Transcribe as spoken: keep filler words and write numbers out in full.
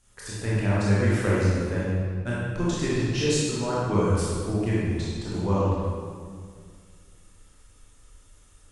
to think out every phrase in the thing and put it into just the right words before giving it to the world.